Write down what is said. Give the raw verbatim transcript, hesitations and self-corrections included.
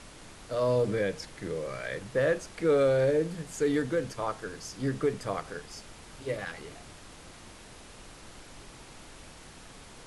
Oh, that's good. That's good. So you're good talkers. You're good talkers. Yeah, yeah.